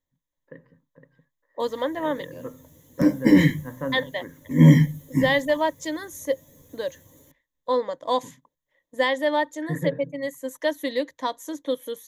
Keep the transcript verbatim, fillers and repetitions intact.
Peki, peki. O zaman devam ee, ediyorum. Ben de. Ha, sen ben de. Zerzevatçının se dur. Olmadı. Of. Zerzevatçının sepetini sıska sülük, tatsız tuzsuz